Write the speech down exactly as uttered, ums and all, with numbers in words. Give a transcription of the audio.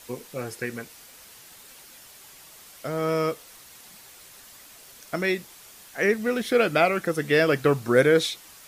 uh, statement? Uh, I mean, it really shouldn't matter because again, like they're British.